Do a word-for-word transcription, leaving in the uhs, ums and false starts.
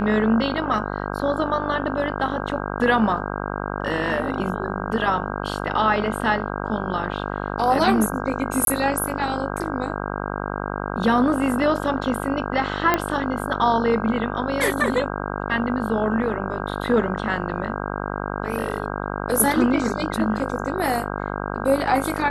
bilmiyorum değil ama son zamanlarda böyle daha çok drama e, izliyorum. Dram, işte ailesel konular. E, Ağlar mısın bilmiyorum. peki? Diziler seni ağlatır mı? Yalnız izliyorsam kesinlikle her sahnesine ağlayabilirim ama yanımda biri kendimi zorluyorum, böyle tutuyorum kendimi. Ay, E, özellikle Utanıyorum şey çok yani. kötü değil mi? Böyle erkek